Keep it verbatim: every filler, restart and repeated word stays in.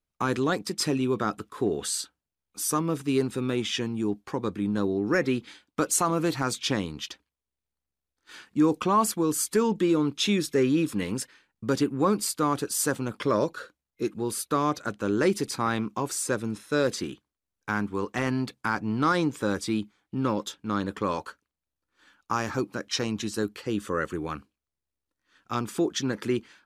I'd like to tell you about the course. Some of the information you'll probably know already, but some of it has changed. Your class will still be on Tuesday evenings, but it won't start at seven o'clock. It will start at the later time of seven thirty and will end at nine thirty, not nine o'clock. I hope that change is okay for everyone. Unfortunately,